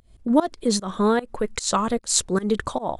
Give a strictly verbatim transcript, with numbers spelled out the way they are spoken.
What is the high, quixotic, splendid call?